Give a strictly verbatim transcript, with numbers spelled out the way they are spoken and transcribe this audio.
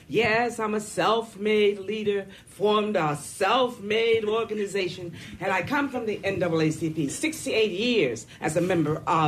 Yes, I'm a self-made leader, formed a self-made organization, and I come from the N double A C P, sixty-eight years as a member of